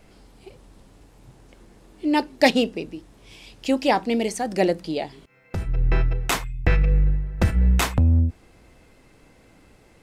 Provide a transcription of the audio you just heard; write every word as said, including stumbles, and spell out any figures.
ना कहीं पे भी, क्योंकि आपने मेरे साथ गलत किया है।